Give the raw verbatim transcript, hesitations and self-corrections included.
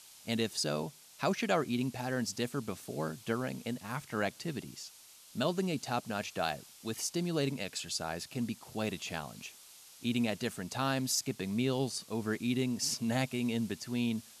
And if so, how should our eating patterns differ before, during, and after activities? Melding a top-notch diet with stimulating exercise can be quite a challenge. Eating at different times, skipping meals, overeating, snacking in between,